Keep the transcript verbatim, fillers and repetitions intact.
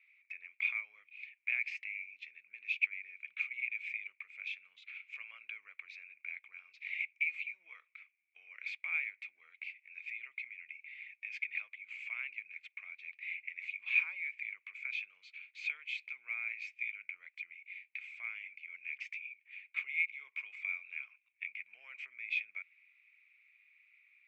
and empower backstage and administrative and creative theater professionals from underrepresented backgrounds. If you work or aspire to work in the theater community, this can help you find your next project. And if you hire theater professionals, search the Rise Theater Directory to find your next team. Create your profile now and get more information by